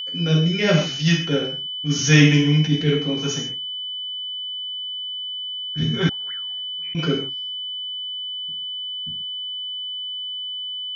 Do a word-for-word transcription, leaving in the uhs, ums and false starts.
Na minha vida, usei nenhum tempero pronto assim. Nunca.